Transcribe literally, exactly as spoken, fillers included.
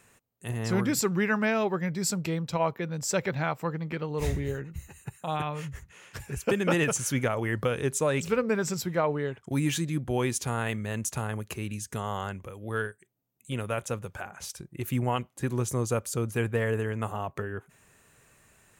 And so we're going to do some reader mail. We're going to do some game talk. And then second half, we're going to get a little weird. Um, it's been a minute since we got weird, but it's like... It's been a minute since we got weird. We usually do boys time, men's time when Katie's gone, but we're, you know, that's of the past. If you want to listen to those episodes, they're there. They're in the hopper.